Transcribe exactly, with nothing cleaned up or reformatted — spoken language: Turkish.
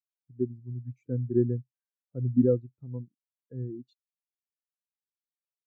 Bir de biz bunu güçlendirelim. Hani birazcık tamam e,